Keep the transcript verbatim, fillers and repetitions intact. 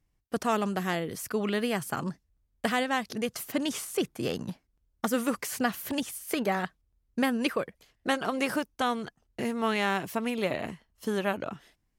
På tal om det här skolresan. Det här är verkligen det är ett fnissigt gäng. Alltså vuxna, fnissiga människor. Men om det är sjutton, hur många familjer är det? Fyra då?